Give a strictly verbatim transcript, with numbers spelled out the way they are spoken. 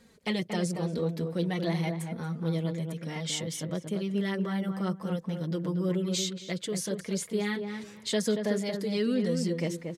Előtte azt gondoltuk, hogy meg lehet a magyar atletika első szabadtéri világbajnoka, akkor ott még a dobogóról is lecsúszott Krisztián, és azóta azért ugye üldözzük ezt